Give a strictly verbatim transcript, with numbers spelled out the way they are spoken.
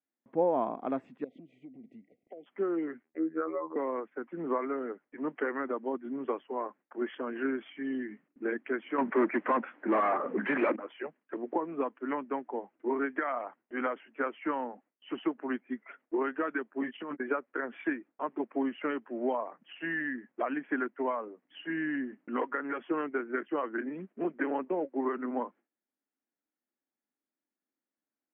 rapport à, à la situation sociopolitique? Je pense que le dialogue, euh, c'est une valeur qui nous permet d'abord de nous asseoir pour échanger sur les questions préoccupantes de la vie de la nation. C'est pourquoi nous appelons donc au regard de la situation sociopolitique, au regard des positions déjà tranchées entre opposition et pouvoir sur la liste électorale, sur l'organisation des élections à venir, nous demandons au gouvernement